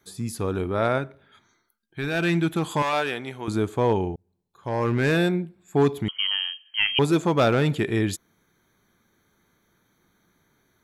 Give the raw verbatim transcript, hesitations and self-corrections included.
سی سال بعد پدر این دوتا خواهر یعنی حذیفه و کارمن فوت میکنه. حذیفه برای اینکه ارث